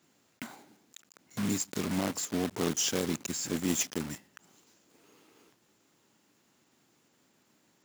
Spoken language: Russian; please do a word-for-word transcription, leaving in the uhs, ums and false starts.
мистер макс лопает шарики с овечками